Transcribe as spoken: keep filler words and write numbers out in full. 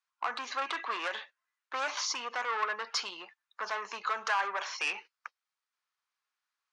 ond i ddweud y gwir, beth sydd ar ôl yn y tŷ byddai'n ddigon da i werthu?